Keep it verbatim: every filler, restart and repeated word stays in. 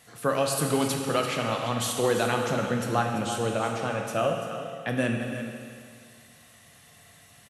for us to go into production on, on a story that I'm trying to bring to life and a story that I'm trying to tell, and then